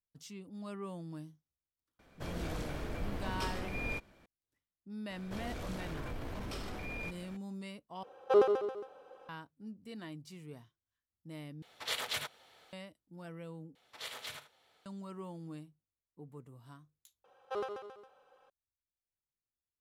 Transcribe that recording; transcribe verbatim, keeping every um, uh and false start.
chi nnwere onwe ngagharị mmemme omenala na emume ọha ndị Naịjirịa na-eme nwere nwere onwe obodo ha.